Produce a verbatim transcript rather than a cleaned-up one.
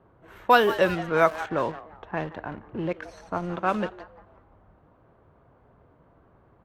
voll im Workflow, teilte Alexandra mit.